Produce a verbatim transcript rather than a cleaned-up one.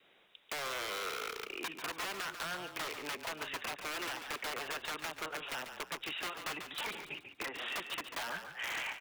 Eh, il problema anche quando si tratta dell'Africa è esacerbato dal fatto che ci sono delle chimiche siccità